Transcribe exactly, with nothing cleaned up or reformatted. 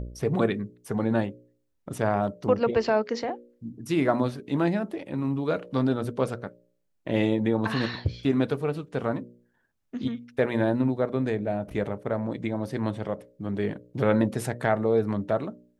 se mueren, se mueren ahí. O sea, por tú, lo pi- pesado que sea. sí, digamos, imagínate en un lugar donde no se pueda sacar, eh, digamos, en el Ay, cien metros fuera subterráneo ujú. y terminar en un lugar donde la tierra fuera muy, digamos, en Monserrate, donde realmente sacarlo, desmontarlo.